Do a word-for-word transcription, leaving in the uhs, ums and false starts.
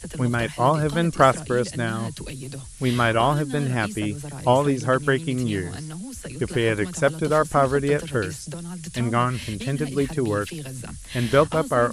We might all have been prosperous now. We might all have been happy all these heartbreaking years if we had accepted our poverty at first and gone contentedly to work and built up our